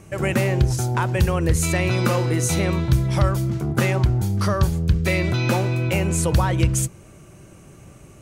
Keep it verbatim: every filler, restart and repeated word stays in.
There it ends. I've been on the same road as him, her, them, curve, then won't end. So I ex